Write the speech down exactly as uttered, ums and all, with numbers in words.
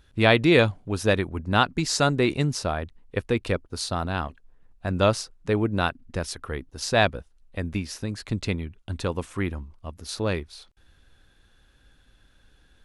The idea was that it would not be Sunday inside if they kept the sun out, and thus they would not desecrate the Sabbath, and these things continued until the freedom of the slaves.